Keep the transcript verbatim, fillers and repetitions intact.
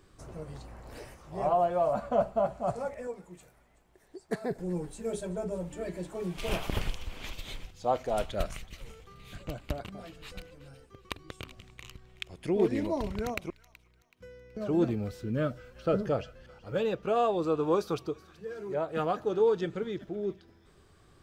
Hvala i vama. Evo mi kuća. Puno, sinoć sam gledao nam čovjeka s konjim pola. Svaka čast. Pa trudimo. Trudimo se, nema, šta ti kažem. A meni je pravo zadovoljstvo što ja, ja ovako dođem prvi put